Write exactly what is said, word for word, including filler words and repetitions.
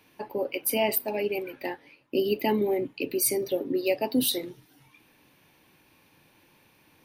Benetako etxea eztabaiden eta egitamuen epizentro bilakatu zen?